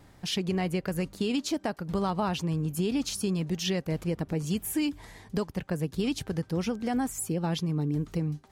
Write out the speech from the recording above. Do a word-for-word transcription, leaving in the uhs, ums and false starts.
Геннадия Казакевича, так как была важная неделя чтения бюджета и ответ оппозиции, доктор Казакевич подытожил для нас все важные моменты.